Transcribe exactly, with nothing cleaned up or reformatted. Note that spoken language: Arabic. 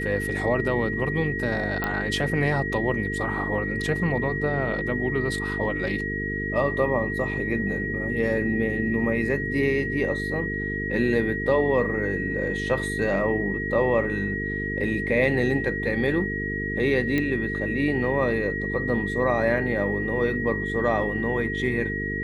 في في الحوار دوت برضو. انت انا شايف ان هي هتطورني بصراحة الحوار ده. انت شايف الموضوع ده اللي أنا بقوله ده صح ولا ايه؟ اه طبعا صح جدا. هي الم- المميزات دي دي اصلا اللي بتطور ال- الشخص او بتطور ال- الكيان اللي انت بتعمله. هي دي اللي بتخليه ان هو يتقدم بسرعة يعني، او ان هو يكبر بسرعة، او ان هو يتشهر